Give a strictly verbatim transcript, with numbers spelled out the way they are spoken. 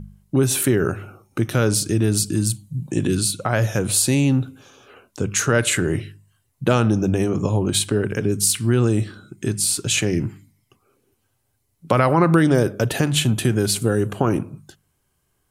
with fear, because it is is it is I have seen the treachery done in the name of the Holy Spirit, and it's really it's a shame. But I want to bring that attention to this very point.